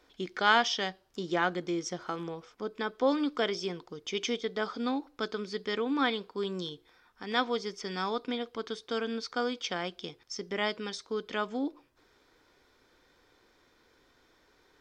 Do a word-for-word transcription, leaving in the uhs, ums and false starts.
и каша, и ягоды из-за холмов. Вот наполню корзинку, чуть-чуть отдохну, потом заберу маленькую Ни. Она возится на отмелях по ту сторону скалы Чайки, собирает морскую траву.